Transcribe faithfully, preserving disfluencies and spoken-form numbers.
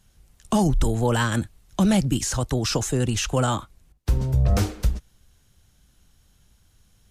Autóvolán, a megbízható sofőriskola.